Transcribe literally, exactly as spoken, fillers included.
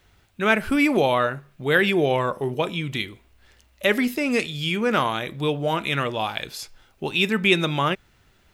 No matter who you are, where you are, or what you do, everything that you and I will want in our lives will either be in the mind